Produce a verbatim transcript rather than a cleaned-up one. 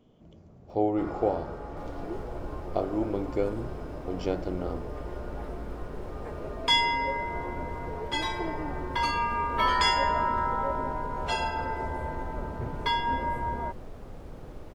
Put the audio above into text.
Ho Rih Hwa, Arumugam Vijiaratnam.